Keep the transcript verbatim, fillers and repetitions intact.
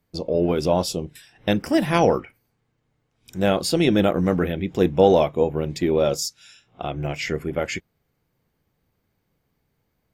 is always awesome. And Clint Howard. Now, some of you may not remember him. He played Bullock over in T O S. I'm not sure if we've actually